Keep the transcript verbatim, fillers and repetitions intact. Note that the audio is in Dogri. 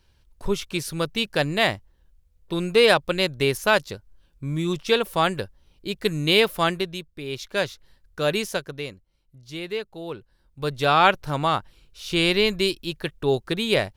खुशकिस्मती कन्नै, तुं'दे अपने देशा च म्यूचुअल फंड इक नेह् फंड दी पेशकश करी सकदे न जेह्‌दे कोल बजार थमां शेयरें दी इक टोकरी ऐ